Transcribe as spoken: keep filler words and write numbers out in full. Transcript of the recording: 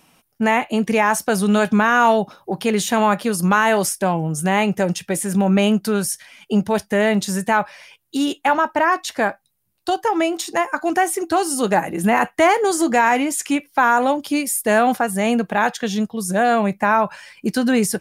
né, entre aspas, o normal, o que eles chamam aqui os milestones, né? Então, tipo, esses momentos importantes e tal. E é uma prática totalmente, né, acontece em todos os lugares, né? Até nos lugares que falam que estão fazendo práticas de inclusão e tal, e tudo isso.